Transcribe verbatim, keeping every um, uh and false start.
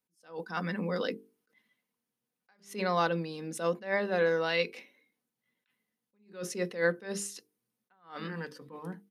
so common, and we're like I've seen a lot of memes out there that are like when you go see a therapist, um And it's a bore.